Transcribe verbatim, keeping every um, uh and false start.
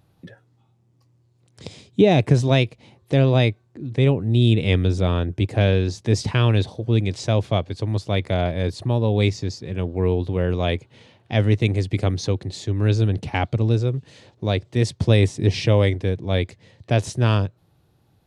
Yeah, because like they're like they don't need Amazon because this town is holding itself up. It's almost like a, a small oasis in a world where like everything has become so consumerism and capitalism. Like this place is showing that like that's not